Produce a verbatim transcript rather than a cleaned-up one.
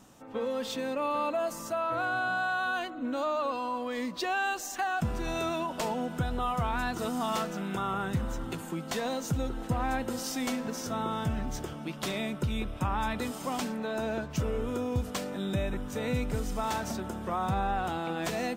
Push it all aside, no, we just have to open our eyes, our hearts and minds. If we just look right, we'll see the signs. We can't keep hiding from the truth and let it take us by surprise.